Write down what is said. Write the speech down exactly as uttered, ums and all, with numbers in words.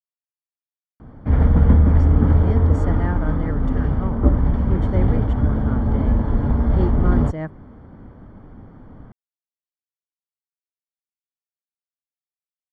Begin to set out on their return home, which they reached one hot day, eight months after.